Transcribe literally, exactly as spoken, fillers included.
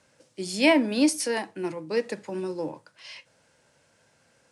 Є місце наробити помилок.